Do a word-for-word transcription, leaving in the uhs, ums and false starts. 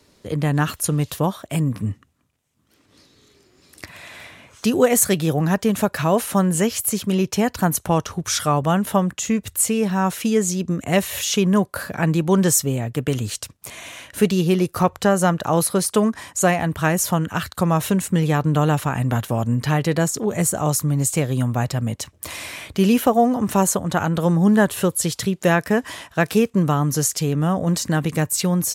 in der Nacht zum Mittwoch enden. Die U S-Regierung hat den Verkauf von sechzig Militärtransport-Hubschraubern vom Typ C H siebenundvierzig F Chinook an die Bundeswehr gebilligt. Für die Helikopter samt Ausrüstung sei ein Preis von acht Komma fünf Milliarden Dollar vereinbart worden, teilte das U S-Außenministerium weiter mit. Die Lieferung umfasse unter anderem hundertvierzig Triebwerke, Raketenwarnsysteme und Navigations-